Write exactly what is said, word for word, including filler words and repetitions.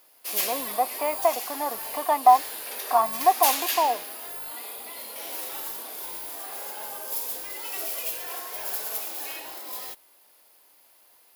ചില ഇൻവെസ്റ്റേഴ്സ് എടുക്കുന്ന റിസ്ക് കണ്ടാൽ കണ്ണ് തള്ളിപ്പോവും.